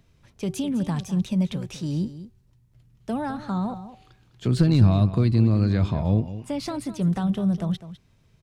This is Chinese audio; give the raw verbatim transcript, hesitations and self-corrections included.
就进入到今天的主题。董事长好。主持人你好，各位听众大家好。在上次节目当中呢，董事